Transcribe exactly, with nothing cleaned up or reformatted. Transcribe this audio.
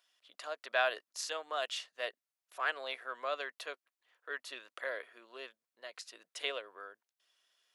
She talked about it so much that finally her mother took her to the parrot who lived next to the Taylor bird.